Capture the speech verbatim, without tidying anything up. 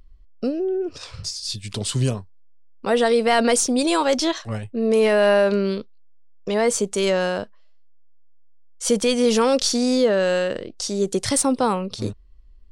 Mmh. Si tu t'en souviens. Moi, j'arrivais à m'assimiler, on va dire. Ouais. Mais, euh, mais ouais, c'était, euh, c'était des gens qui, euh, qui étaient très sympas. Hein, qui... Mmh.